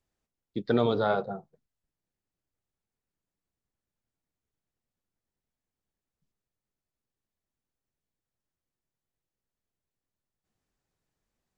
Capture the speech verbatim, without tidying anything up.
कितना मजा आया था।